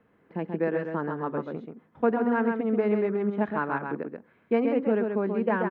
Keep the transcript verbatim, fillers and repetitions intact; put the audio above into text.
تکی به رسانه ها باشیم. خودمون هم میتونیم بریم ببینیم چه خبر بوده. یعنی به طور کلی در